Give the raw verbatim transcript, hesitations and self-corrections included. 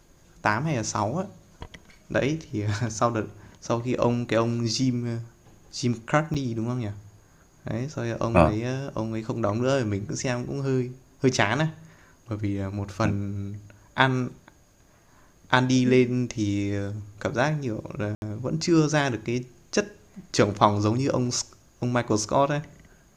tám hay là sáu á. Đấy thì sau đợt sau khi ông cái ông Jim Jim Cartney đúng không nhỉ? Đấy, sau khi ông à. ấy ông ấy không đóng nữa thì mình cũng xem cũng hơi hơi chán á. Bởi vì một phần ăn ăn đi lên thì cảm giác nhiều là vẫn chưa ra được cái chất trưởng phòng giống như ông ông Michael Scott ấy.